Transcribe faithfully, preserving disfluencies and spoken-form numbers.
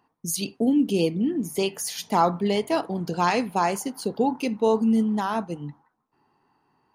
Sie umgeben sechs Staubblätter und drei weiße zurückgebogene Narben.